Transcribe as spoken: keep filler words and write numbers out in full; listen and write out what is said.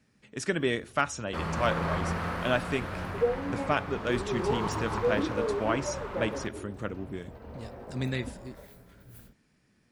It's going to be a fascinating title race, and I think the fact that those two teams still have to play each other twice makes it for incredible viewing. Yeah, I mean they've